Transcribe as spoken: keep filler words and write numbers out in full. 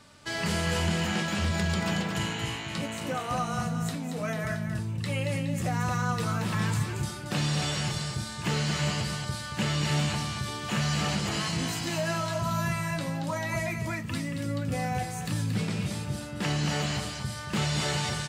It's done somewhere in Tallahassee. I'm still lying awake with you next to me.